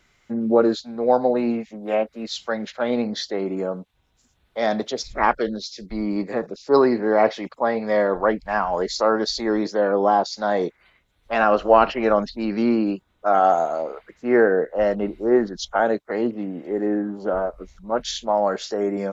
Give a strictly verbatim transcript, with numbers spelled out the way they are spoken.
in what is normally the Yankees spring training stadium. And it just happens to be that the Phillies are actually playing there right now. They started a series there last night, and I was watching it on T V uh, here, and it is, it's kind of crazy. It is uh, a much smaller stadium.